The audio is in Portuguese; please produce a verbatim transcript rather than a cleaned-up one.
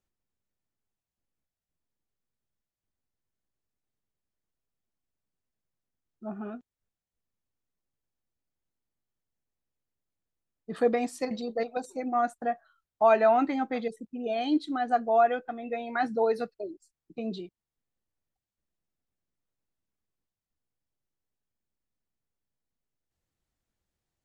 Aham. E foi bem-sucedido. Aí você mostra, olha, ontem eu perdi esse cliente, mas agora eu também ganhei mais dois ou três. Entendi.